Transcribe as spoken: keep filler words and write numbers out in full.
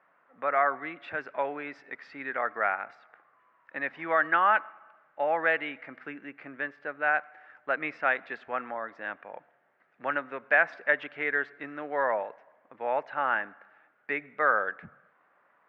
but our reach has always exceeded our grasp. And if you are not already completely convinced of that, let me cite just one more example. One of the best educators in the world of all time, Big Bird,